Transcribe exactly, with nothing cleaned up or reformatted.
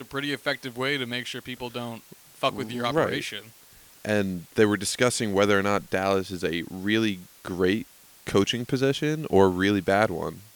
a pretty effective way to make sure people don't fuck with your operation. Right. And they were discussing whether or not Dallas is a really great coaching position or a really bad one.